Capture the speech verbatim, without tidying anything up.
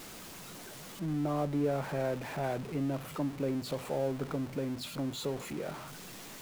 Nadia had had enough complaints of all the complaints from Sofia.